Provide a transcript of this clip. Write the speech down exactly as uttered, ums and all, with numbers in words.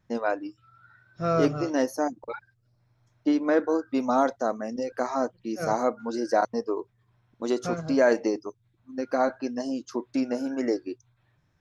होने वाली। हाँ एक हाँ। दिन ऐसा हुआ कि मैं बहुत बीमार था। मैंने कहा कि अच्छा। साहब मुझे जाने दो, मुझे हाँ छुट्टी हाँ। आज दे दो। उन्होंने कहा कि नहीं, छुट्टी नहीं मिलेगी।